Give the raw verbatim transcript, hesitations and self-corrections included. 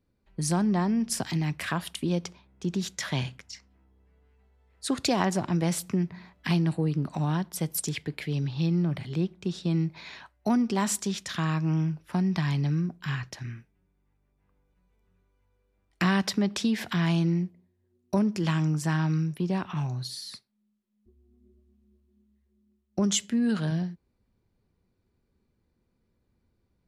sondern zu einer Kraft wird, die dich trägt. Such dir also am besten einen ruhigen Ort, setz dich bequem hin oder leg dich hin und lass dich tragen von deinem Atem. Atme tief ein und langsam wieder aus. Und spüre,